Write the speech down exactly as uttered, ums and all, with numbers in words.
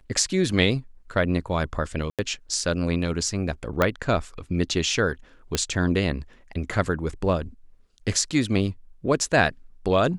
"Excuse me," cried Nikolai Parfenovitch, suddenly noticing that the right cuff of Mitya's shirt was turned in and covered with blood. "Excuse me, what's that? Blood?"